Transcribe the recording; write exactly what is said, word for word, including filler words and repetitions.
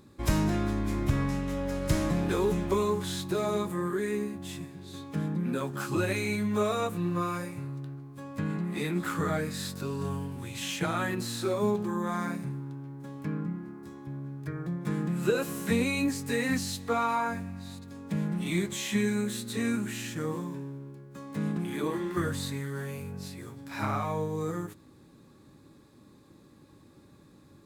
No boast of riches, no claim of might. In Christ alone we shine so bright. The things despised you choose to show. Your mercy reigns, your power